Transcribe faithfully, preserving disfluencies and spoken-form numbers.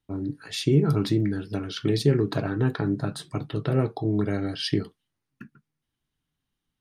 així els himnes de l'església luterana cantats per tota la congregació.